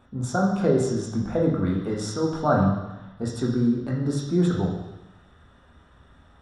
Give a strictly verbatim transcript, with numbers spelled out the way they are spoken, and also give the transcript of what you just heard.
In some cases, the pedigree is so plain as to be indisputable.